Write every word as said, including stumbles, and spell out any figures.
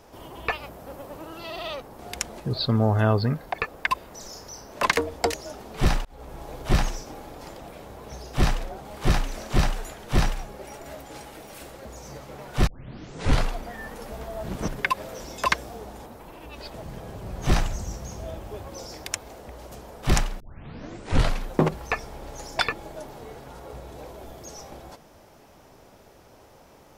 Here's some more housing.